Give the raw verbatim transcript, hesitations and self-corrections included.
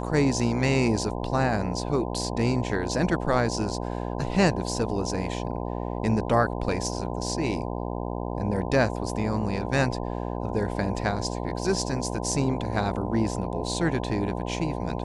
crazy maze of plans, hopes, dangers, enterprises ahead of civilization in the dark places of the sea, and their death was the only event of their fantastic existence that seemed to have a reasonable certitude of achievement.